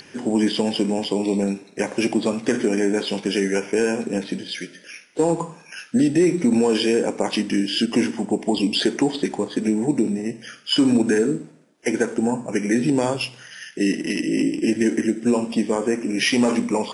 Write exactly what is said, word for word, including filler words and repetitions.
propositions selon son domaine. Et après, je présente quelques réalisations que j'ai eu à faire, et ainsi de suite. Donc, l'idée que moi j'ai à partir de ce que je vous propose de cette offre, c'est quoi? C'est de vous donner ce modèle exactement avec les images et, et, et, le, et le plan qui va avec, le schéma du plan